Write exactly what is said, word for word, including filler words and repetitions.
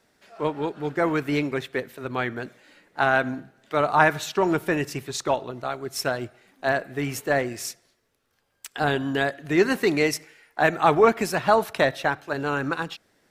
Well, we'll, we'll go with the English bit for the moment. Um, but I have a strong affinity for Scotland, I would say, uh, these days. And uh, the other thing is, um, I work as a healthcare chaplain, and I imagine